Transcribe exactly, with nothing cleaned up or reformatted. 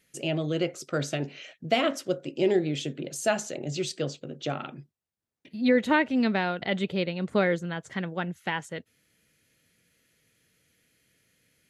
analytics person. That's what the interview should be assessing, is your skills for the job. You're talking about educating employers, and that's kind of one facet.